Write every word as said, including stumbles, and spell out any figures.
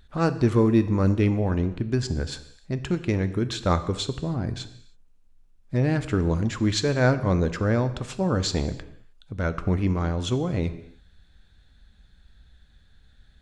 Pod devoted Monday morning to business and took in a good stock of supplies. And after lunch we set out on the trail to Florissant, about twenty miles away.